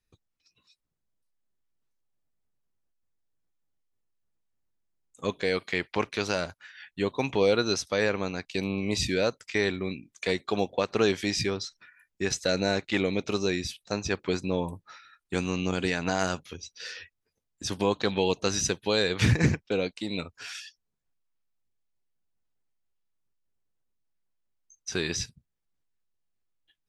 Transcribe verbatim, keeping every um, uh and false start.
Ok, ok, porque, o sea, yo con poderes de Spider-Man aquí en mi ciudad, que, el un- que hay como cuatro edificios y están a kilómetros de distancia, pues no, yo no, no haría nada, pues. Y supongo que en Bogotá sí se puede, pero aquí no. Sí, sí.